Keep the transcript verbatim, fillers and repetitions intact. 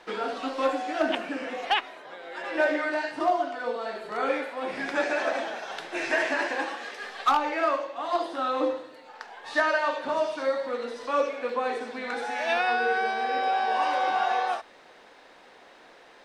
That's the fucking good. I didn't know you were that tall in real life, bro. You're fucking. Ah, uh, yo, also, shout out Culture for the smoking devices we were seeing earlier today.